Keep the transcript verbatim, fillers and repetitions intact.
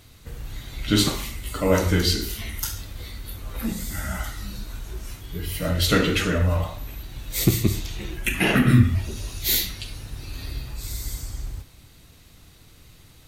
Just go like this if, uh, if I start to trail off.